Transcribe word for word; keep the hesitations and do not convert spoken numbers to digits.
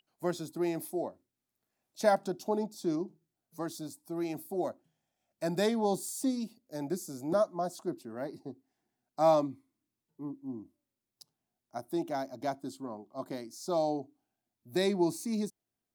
verses three and four. Chapter twenty-two, verses three and four. And they will see, and this is not my scripture, right? um, mm-mm. I think I, I got this wrong. Okay, so they will see his